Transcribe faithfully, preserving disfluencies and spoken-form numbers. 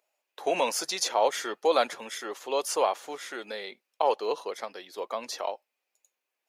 图蒙斯基桥是波兰城市弗罗茨瓦夫市内奥德河上的一座钢桥。